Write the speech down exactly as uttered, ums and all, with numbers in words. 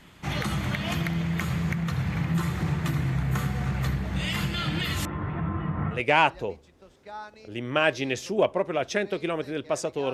Legato l'immagine sua proprio a cento chilometri del passatore.